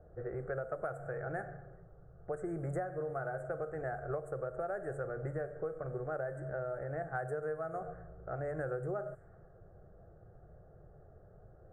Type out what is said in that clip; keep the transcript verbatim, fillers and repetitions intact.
એ પહેલાં તપાસ થઈ અને પછી બીજા ગૃહમાં રાષ્ટ્રપતિને લોકસભા અથવા રાજ્યસભા બીજા કોઈ પણ ગૃહમાં રાજ્ય એને હાજર રહેવાનો અને એને રજૂઆત